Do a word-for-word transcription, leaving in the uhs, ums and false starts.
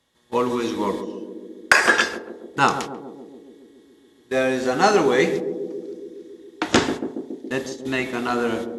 always works. Now, there is another way. Let's make another